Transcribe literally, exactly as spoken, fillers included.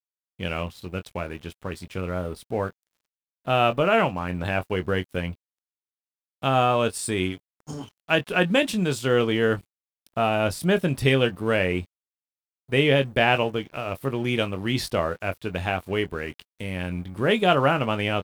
You know, so that's why they just price each other out of the sport. Uh, but I don't mind the halfway break thing. Uh, let's see. I, I'd mentioned this earlier. Uh, Smith and Taylor Gray, they had battled uh, for the lead on the restart after the halfway break. And Gray got around him on the out,